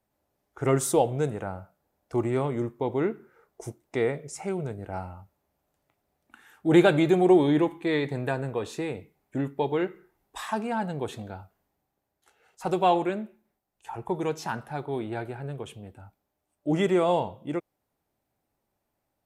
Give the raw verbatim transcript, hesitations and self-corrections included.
그럴 수 없느니라. 도리어 율법을 굳게 세우느니라. 우리가 믿음으로 의롭게 된다는 것이 율법을 파기하는 것인가? 사도 바울은 결코 그렇지 않다고 이야기하는 것입니다. 오히려 이렇게